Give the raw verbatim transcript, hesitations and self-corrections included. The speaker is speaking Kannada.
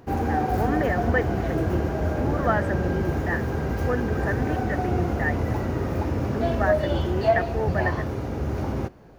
ಒಮ್ಮೆ ಅಂಬರೀಷನಿಗೆ ದೂರ್ವಾಸ ಮುನಿಯಿಂದ ಒಂದು ಸಂದಿಗ್ಧತೆಯುಂಟಾಯಿತು. ದೂರ್ವಾಸನಿಗೆ ತಪೋಬಲದಲ್ಲಿ